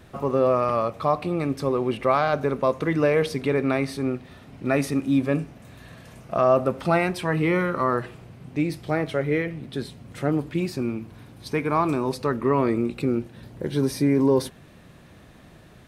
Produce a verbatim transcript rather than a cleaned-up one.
For the uh, caulking until it was dry, I did about three layers to get it nice and nice and even. Uh, the plants right here are these plants right here. You just trim a piece and stick it on, and it'll start growing. You can actually see a little.